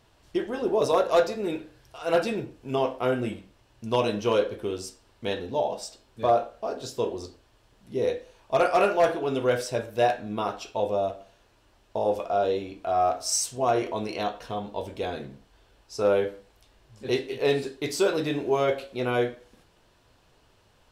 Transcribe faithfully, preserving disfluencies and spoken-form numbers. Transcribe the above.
It really was. I, I didn't, and I didn't not only not enjoy it because Manly lost, yeah. but I just thought it was, yeah. I don't, I don't like it when the refs have that much of a, of a uh, sway on the outcome of a game. So, it, and it certainly didn't work. You know,